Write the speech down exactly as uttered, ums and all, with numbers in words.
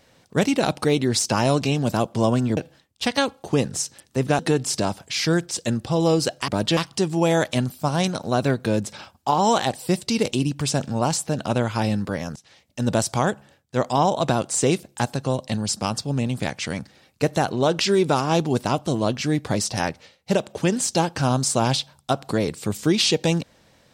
Ready to upgrade your style game without blowing your... Check out Quince. They've got good stuff, shirts and polos, budget activewear, and fine leather goods, all at fifty to eighty percent less than other high-end brands. And the best part? They're all about safe, ethical, and responsible manufacturing. Get that luxury vibe without the luxury price tag. Hit up quince.com slash upgrade for free shipping.